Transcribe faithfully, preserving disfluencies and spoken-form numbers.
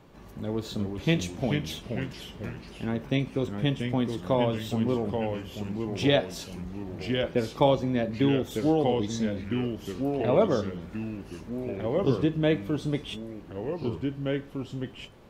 And there was some there was pinch, some points, pinch points, points, and I think those and pinch think points those caused pinch some little, caused some little jets, some jets that are causing that dual swirl. That dual swirl. However, however, those did make for some. However, those did make for some.